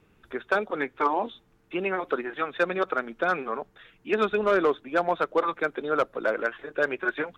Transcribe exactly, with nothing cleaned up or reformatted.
que están conectados tienen autorización, se han venido tramitando, ¿no? Y eso es uno de los, digamos, acuerdos que han tenido la, la, la Junta de Administración